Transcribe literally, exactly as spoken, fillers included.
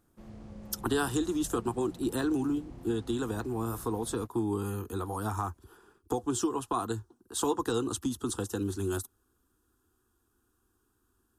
Og det har heldigvis ført mig rundt i alle mulige øh, dele af verden, hvor jeg har fået lov til at kunne, øh, eller hvor jeg har brugt min surdårsbarte, sovet på gaden og spist på en tre-stjerne Michelin-restaurant.